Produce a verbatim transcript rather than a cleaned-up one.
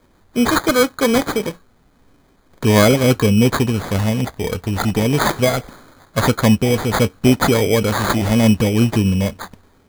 Men så skal du ikke gå med til det. Du har allerede gået med til det ved forhandlingsbordet. Det vil sige, det er lidt svært, og så komme der til at så bitche over det, og så sige, at han er en dårlig dominant.